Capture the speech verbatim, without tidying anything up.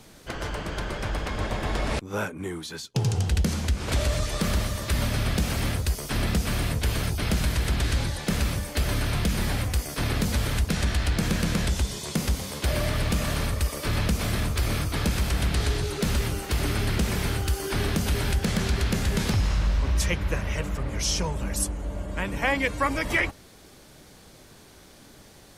That news is old. Take that head from your shoulders and hang it from the gate!